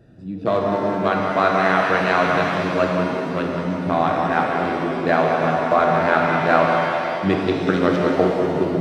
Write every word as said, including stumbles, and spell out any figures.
Utah's minus five and a half right now. Definitely like like Utah at that point. Dallas minus five and a half. Dallas, Michigan pretty much like hopeful.